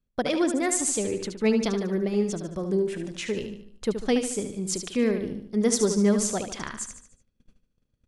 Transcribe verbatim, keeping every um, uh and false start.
but it was necessary to bring down the remains of the balloon from the tree, to place it in security, and this was no slight task.